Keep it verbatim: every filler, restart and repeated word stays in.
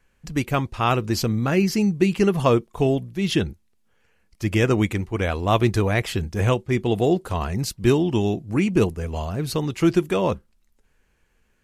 to become part of this amazing beacon of hope called Vision. Together we can put our love into action to help people of all kinds build or rebuild their lives on the truth of God.